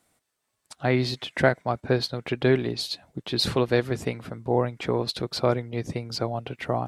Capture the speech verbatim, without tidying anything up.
I use it to track my personal to-do list, which is full of everything from boring chores to exciting new things I want to try.